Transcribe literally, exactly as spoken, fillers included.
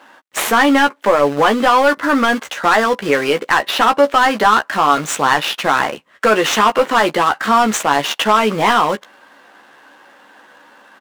Sign up for a one dollar per month trial period at shopify.com slash try. Go to shopify.com slash try now